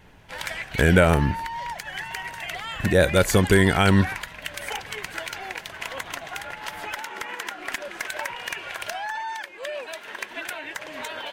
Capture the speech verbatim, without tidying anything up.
And, um, yeah, that's something I'm...